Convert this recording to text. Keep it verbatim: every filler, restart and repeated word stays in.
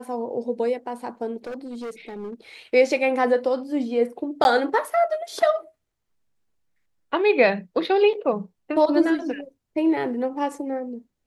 o robô ia passar pano todos os dias pra mim. Eu ia chegar em casa todos os dias com pano passado no chão. Amiga, o chão limpo. Não precisa Todos os nada. dias. Sem nada, não faço nada.